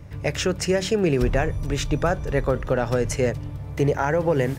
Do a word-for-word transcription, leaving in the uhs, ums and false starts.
একশো ছিয়াশি মিলিমিটার বৃষ্টিপাত রেকর্ড করা হয়েছে। তিনি আরও বলেন,